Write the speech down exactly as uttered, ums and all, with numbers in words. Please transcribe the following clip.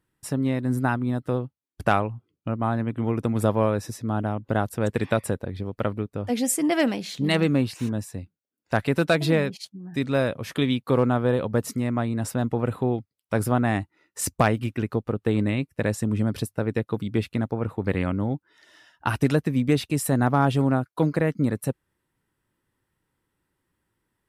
se mě jeden známý na to ptal. Normálně mi kvůli tomu zavolal, jestli si má dál brát své tritace, takže opravdu to... Takže si nevymýšlíme. Nevymýšlíme si. Tak je to tak, že tyhle ošklivý koronaviry obecně mají na svém povrchu takzvané spike glykoproteiny, které si můžeme představit jako výběžky na povrchu virionu. A tyhle ty výběžky se navážou na konkrétní recept